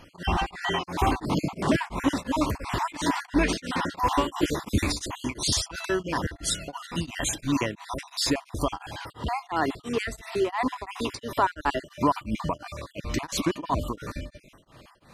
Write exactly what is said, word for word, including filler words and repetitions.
E S P N seventy-five. On E S P N eighty-five. Brought to you by Desperate Law Firm.